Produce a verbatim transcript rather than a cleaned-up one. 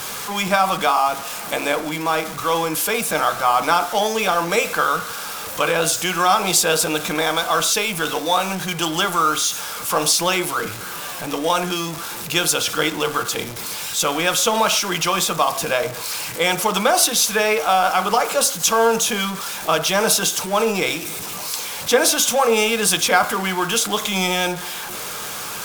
we have a God, and that we might grow in faith in our God, not only our Maker, but as Deuteronomy says in the commandment, our Savior, the one who delivers from slavery and the one who gives us great liberty. So we have so much to rejoice about today. And for the message today, uh, I would like us to turn to uh, Genesis twenty-eight. Genesis twenty-eight is a chapter we were just looking in